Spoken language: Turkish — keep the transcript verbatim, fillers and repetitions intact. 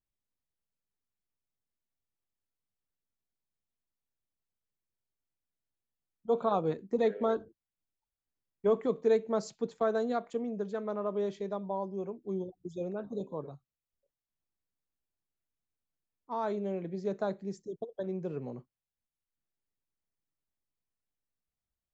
Yok abi, direktmen yok yok direktmen Spotify'dan yapacağım, indireceğim, ben arabaya şeyden bağlıyorum uygulama üzerinden direkt orada. Aynen öyle. Biz yeter ki liste yapalım, ben indiririm onu.